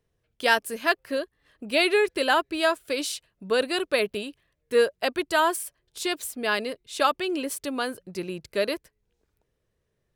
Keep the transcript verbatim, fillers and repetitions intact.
کیٛاہ ژٕ ہٮ۪کہٕ گیڈرے تِلاپیا فِش برگر پیٹی تہٕ اٮ۪پِِٹاس چپس میاٛنہِ شاپنگ لسٹہٕ منٛزٕ ڈلیٹ کٔرِتھ ؟